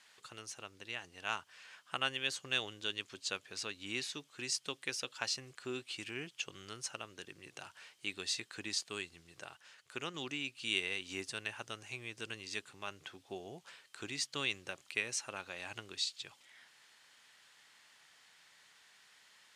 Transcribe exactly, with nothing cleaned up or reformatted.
하는 사람들이 아니라 하나님의 손에 온전히 붙잡혀서 예수 그리스도께서 가신 그 길을 좇는 사람들입니다. 이것이 그리스도인입니다. 그런 우리이기에 예전에 하던 행위들은 이제 그만두고 그리스도인답게 살아가야 하는 것이죠.